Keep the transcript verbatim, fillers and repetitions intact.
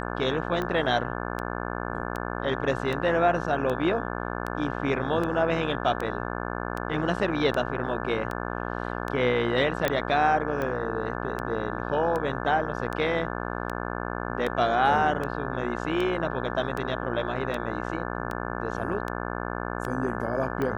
que él fue a entrenar, el presidente del Barça lo vio y firmó de una vez en el papel, en una servilleta firmó que, que él se haría cargo de, de, de, del joven, tal, no sé qué, de pagar sus medicinas, porque él también tenía problemas ahí de medicina, de salud. Se inyectaba las piernas.